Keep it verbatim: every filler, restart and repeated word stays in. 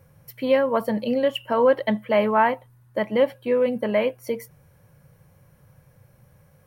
Spear was an English poet and playwright that lived during the late sixteenth century.